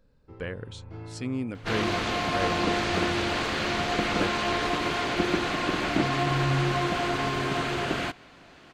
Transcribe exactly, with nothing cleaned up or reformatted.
Bears, singing the praises of prayer.